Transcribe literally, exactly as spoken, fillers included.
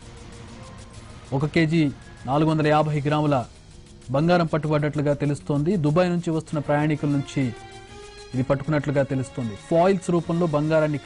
ఒక కేజీ నాలుగు వందల యాభై గ్రాముల బంగారం పట్టుబడ్డట్లుగా తెలుస్తోంది. దుబాయ్ నుంచి వస్తున్న ప్రయాణికుల నుంచి ఇది పట్టుకున్నట్లుగా తెలుస్తోంది. ఫాయిల్స్ రూపంలో బంగారాన్ని